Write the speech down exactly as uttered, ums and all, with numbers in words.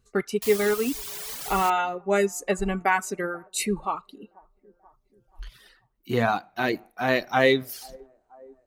particularly, uh, was as an ambassador to hockey. Yeah, I, I, I've